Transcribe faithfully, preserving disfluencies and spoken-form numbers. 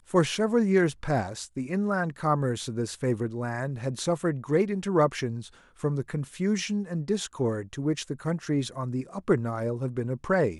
For several years past, the inland commerce of this favored land had suffered great interruptions from the confusion and discord to which the countries on the upper Nile have been a prey.